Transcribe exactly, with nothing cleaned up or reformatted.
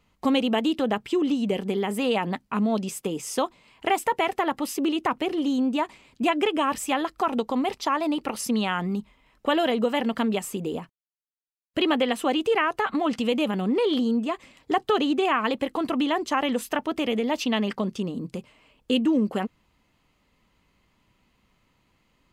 Come ribadito da più leader dell'ASEAN a Modi stesso, resta aperta la possibilità per l'India di aggregarsi all'accordo commerciale nei prossimi anni, qualora il governo cambiasse idea. Prima della sua ritirata, molti vedevano nell'India l'attore ideale per controbilanciare lo strapotere della Cina nel continente, e dunque